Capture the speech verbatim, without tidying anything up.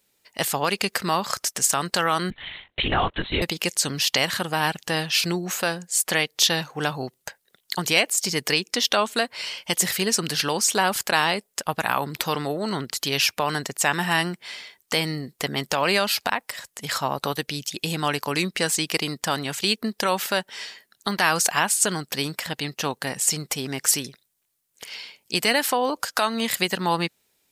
Erfahrungen gemacht, der Santa Run, Pilatesübungen zum Stärkerwerden, Schnaufen, Stretchen, Hula Hoop. Und jetzt, in der dritten Staffel, hat sich vieles um den Schlosslauf gedreht, aber auch um die Hormone und die spannenden Zusammenhänge. Dann der mentale Aspekt. Ich habe hier dabei die ehemalige Olympiasiegerin Tanja Flieden getroffen. Und auch das Essen und Trinken beim Joggen sind Themen gewesen. In dieser Folge gehe ich wieder mal mit